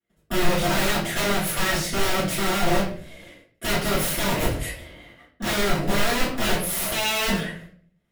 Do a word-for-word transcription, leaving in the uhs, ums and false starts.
Isaiah twenty-five nineteen, thirty-five. I am not that far